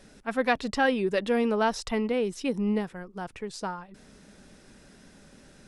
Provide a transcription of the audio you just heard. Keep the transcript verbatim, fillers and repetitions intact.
I forgot to tell you that during the last ten days he has never left her side.